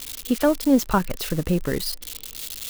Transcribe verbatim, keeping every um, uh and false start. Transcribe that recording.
He felt in his pockets for the papers.